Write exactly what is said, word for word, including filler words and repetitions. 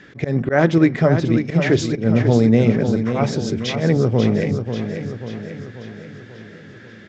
can gradually come to be interested in the holy name, in the process of chanting the holy name.